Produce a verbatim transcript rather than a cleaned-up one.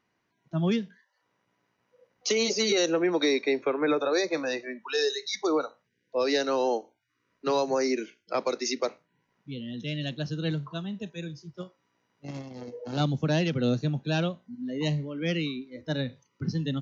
¿Estamos bien? Sí, sí, es lo mismo que, que informé la otra vez, que me desvinculé del equipo y bueno, todavía no, no vamos a ir a participar. Bien, en el T N la clase tres lógicamente, pero insisto, eh, hablábamos fuera de aire, pero dejemos claro, la idea es volver y estar presente en